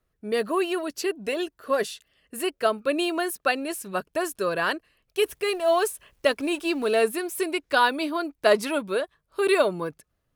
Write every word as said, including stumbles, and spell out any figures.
مےٚ گوٚو یہ وٕچھتھ دل خۄش ز کمپنی منٛز پننس وقتس دوران کتھ کٔنۍ اوس تکنیکی ملٲزم سٕنٛد کامہ ہنٛد تجربہٕ ہُریومت۔